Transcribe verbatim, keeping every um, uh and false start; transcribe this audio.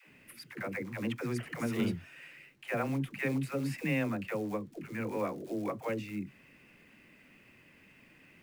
vou explicar tecnicamente, mas eu vou explicar mais ou menos. Que era muito, que é muito usado no cinema, que é o, o primeiro, o, o acorde